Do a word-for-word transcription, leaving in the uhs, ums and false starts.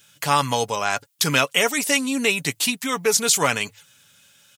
Com mobile app to mail everything you need to keep your business running